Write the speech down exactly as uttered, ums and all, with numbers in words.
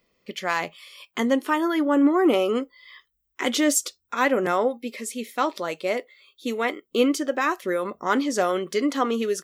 could try. And then finally one morning, I just, I don't know, because he felt like it, he went into the bathroom on his own, didn't tell me he was